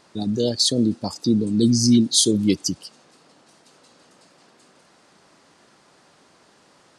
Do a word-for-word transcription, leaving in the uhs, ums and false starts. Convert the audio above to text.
la direction du parti dans l'exil soviétique.